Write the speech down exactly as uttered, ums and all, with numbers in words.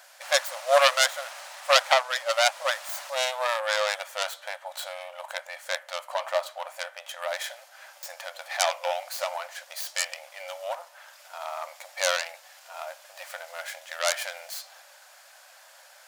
Effects of water immersion for recovery of athletes. We were really the first people to look at the effect of contrast water therapy duration in terms of how long someone should be spending in the water, um, comparing uh, different immersion durations.